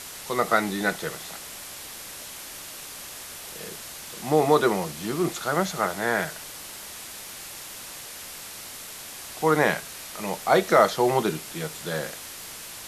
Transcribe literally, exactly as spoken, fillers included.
こんな感じになっちゃいました。えー、もうもうでも十分使いましたからね。これね、あの相川小モデルっていうやつで、